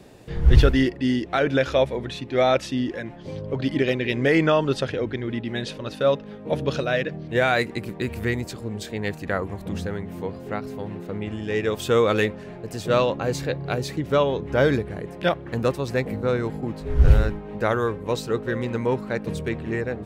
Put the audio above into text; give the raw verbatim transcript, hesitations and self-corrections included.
Weet je wel, die, die uitleg gaf over de situatie en ook die iedereen erin meenam. Dat zag je ook in hoe die, die mensen van het veld afbegeleiden. Ja, ik, ik, ik weet niet zo goed. Misschien heeft hij daar ook nog toestemming voor gevraagd van familieleden of zo. Alleen, het is wel, hij, sch hij schiep wel duidelijkheid. Ja. En dat was denk ik wel heel goed. Uh, daardoor was er ook weer minder mogelijkheid tot speculeren.